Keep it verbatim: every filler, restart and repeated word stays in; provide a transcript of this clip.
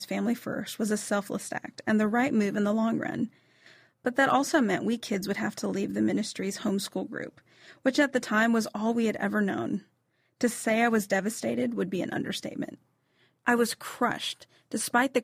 family first was a selfless act and the right move in the long run. But that also meant we kids would have to leave the ministry's homeschool group, which at the time was all we had ever known. To say I was devastated would be an understatement. I was crushed, despite the